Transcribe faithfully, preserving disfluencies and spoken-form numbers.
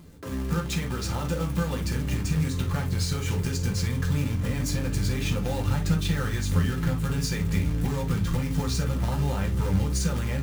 Herb Chambers Honda of Burlington continues to practice social distancing, cleaning, and sanitization of all high-touch areas for your comfort and safety. We're open twenty-four seven online for remote selling and